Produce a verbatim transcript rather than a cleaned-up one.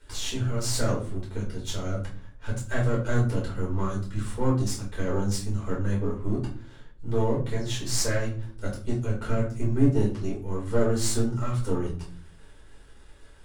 she herself would get a child had ever entered her mind before this occurrence in her neighborhood, nor can she say that it occurred immediately or very soon after it.